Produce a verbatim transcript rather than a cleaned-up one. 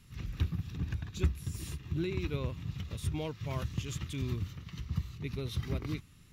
just little a small part, just to, because what we